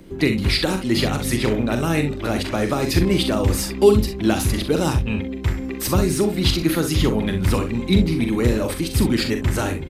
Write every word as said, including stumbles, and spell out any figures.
Denn die staatliche Absicherung allein reicht bei weitem nicht aus. Und lass dich beraten. Zwei so wichtige Versicherungen sollten individuell auf dich zugeschnitten sein.